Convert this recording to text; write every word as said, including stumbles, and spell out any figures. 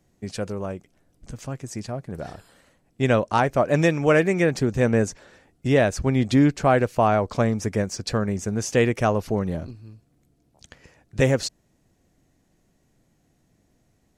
each other like, what the fuck is he talking about? You know, I thought, and then what I didn't get into with him is, yes, when you do try to file claims against attorneys in the state of California, mm-hmm. they have